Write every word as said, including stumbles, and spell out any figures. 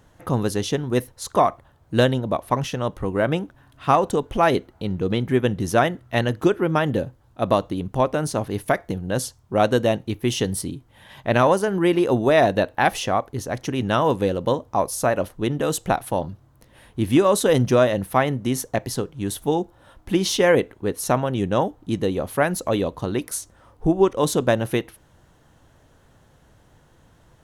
conversation with Scott, learning about functional programming, how to apply it in domain-driven design, and a good reminder about the importance of effectiveness rather than efficiency. And I wasn't really aware that F Sharp is actually now available outside of Windows platform. If you also enjoy and find this episode useful, please share it with someone you know, either your friends or your colleagues, who would also benefit